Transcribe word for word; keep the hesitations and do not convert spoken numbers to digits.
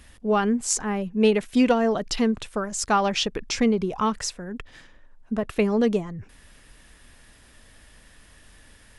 Once I made a futile attempt for a scholarship at Trinity, Oxford, but failed again.